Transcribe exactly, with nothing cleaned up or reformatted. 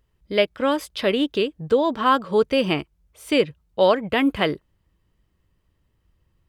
Lacrosse छड़ी के दो भाग होते हैं, सिर और डंठल।